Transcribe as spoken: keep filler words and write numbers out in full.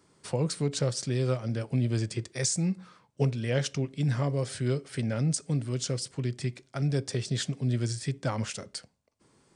Volkswirtschaftslehre an der Universität Essen und Lehrstuhlinhaber für Finanz- und Wirtschaftspolitik an der Technischen Universität Darmstadt.